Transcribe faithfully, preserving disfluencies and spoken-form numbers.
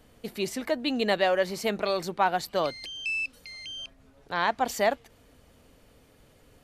Difícil que et vinguin a veure si sempre els ho pagues tot. Ah, per cert,